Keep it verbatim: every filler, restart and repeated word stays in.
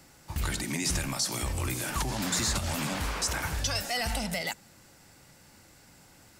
Každý minister má svojho oligarchu a musí sa o ňo starať. Čo je veľa, to je veľa.